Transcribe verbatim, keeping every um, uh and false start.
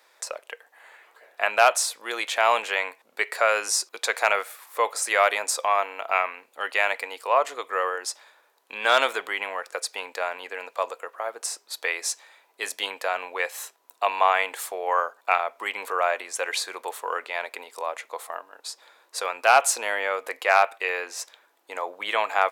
sector. Okay. And that's really challenging because to kind of focus the audience on um, organic and ecological growers, none of the breeding work that's being done, either in the public or private s- space, is being done with a mind for uh, breeding varieties that are suitable for organic and ecological farmers. So in that scenario, the gap is, you know, we don't have